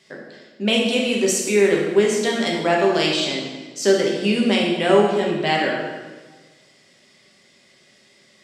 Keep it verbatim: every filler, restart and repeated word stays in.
may give you the spirit of wisdom and revelation so that you may know him better.